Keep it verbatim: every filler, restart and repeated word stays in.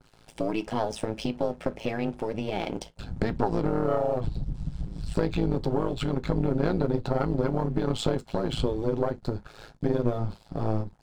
forty calls from people preparing for the end. People that are uh, thinking that the world's going to come to an end anytime, they want to be in a safe place, so they'd like to be in a, a